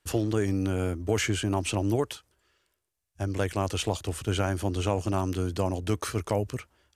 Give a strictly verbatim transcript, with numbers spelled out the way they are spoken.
vonden in uh, bosjes in Amsterdam-Noord. En bleek later slachtoffer te zijn van de zogenaamde Donald Duck-verkoper.